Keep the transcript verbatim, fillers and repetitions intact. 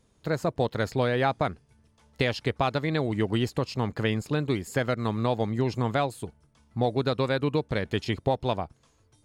Tresa potreslo je Japan. Teške padavine u jugoistočnom Queenslandu i severnom Novom Južnom Velsu mogu da dovedu do pretećih poplava.